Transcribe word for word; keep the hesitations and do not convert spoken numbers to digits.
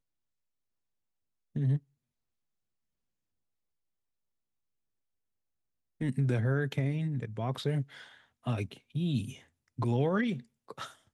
Hmm. The Hurricane, the boxer, like he glory.